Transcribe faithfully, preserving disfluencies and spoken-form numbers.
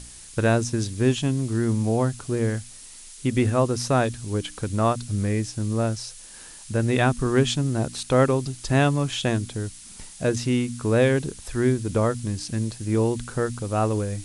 But as his vision grew more clear, he beheld a sight which could not amaze him less than the apparition that startled Tam O'Shanter as he glared through the darkness into the old kirk of Alloway.